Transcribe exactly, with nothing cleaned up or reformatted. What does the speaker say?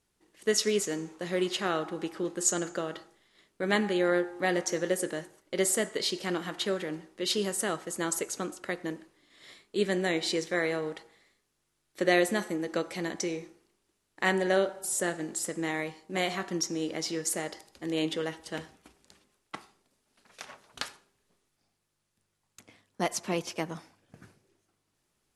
For this reason, the Holy Child will be called the Son of God. Remember your relative Elizabeth. It is said that she cannot have children, but she herself is now six months pregnant, even though she is very old. For there is nothing that God cannot do. I am the Lord's servant, said Mary. May it happen to me as you have said. And the angel left her. Let's pray together.